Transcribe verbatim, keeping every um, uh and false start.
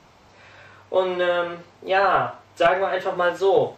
Und ähm, ja, sagen wir einfach mal so,